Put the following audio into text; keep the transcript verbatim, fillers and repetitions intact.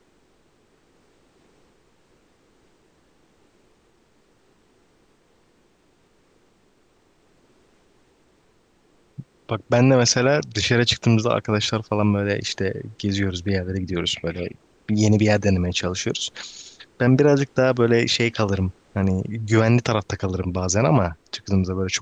Bak ben de mesela dışarı çıktığımızda arkadaşlar falan böyle işte geziyoruz, bir yerlere gidiyoruz, böyle yeni bir yer denemeye çalışıyoruz. Ben birazcık daha böyle şey kalırım. Hani güvenli tarafta kalırım bazen ama çıktığımızda böyle çok